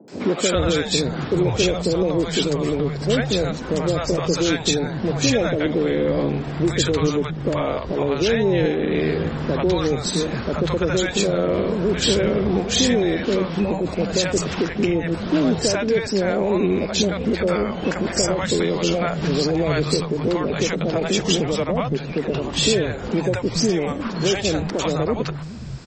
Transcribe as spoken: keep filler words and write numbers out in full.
Мужчина, женщина. Мужчина все равно выше должен быть. Женщина должна остаться женщиной. Мужчина, как бы, он выше должен быть по положению и по должности. А то, когда женщина выше мужчины, то могут начаться какие-то... Ну, соответственно, он начнет где-то комплексовать, что его жена занимается порно еще когда она начнет зарабатывать. Это вообще недопустимо. Женщина должна работать.